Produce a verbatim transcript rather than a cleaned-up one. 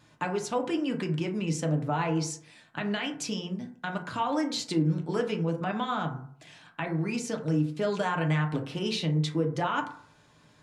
I was hoping you could give me some advice. I'm nineteen. I'm a college student living with my mom. I recently filled out an application to adopt